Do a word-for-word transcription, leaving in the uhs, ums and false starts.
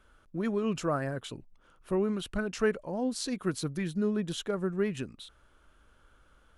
We will try, Axel, for we must penetrate all secrets of these newly discovered regions.